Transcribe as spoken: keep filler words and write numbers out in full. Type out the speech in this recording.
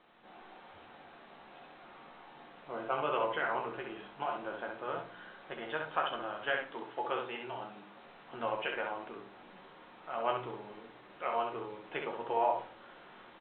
For example, the object I want to take is not in the center. I can just touch on the object to focus in on, on the object that I want to I want to I want to take a photo of.